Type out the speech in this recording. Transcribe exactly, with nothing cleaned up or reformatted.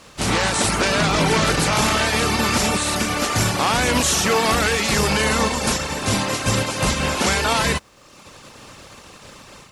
Yes, there were times I'm sure you knew when I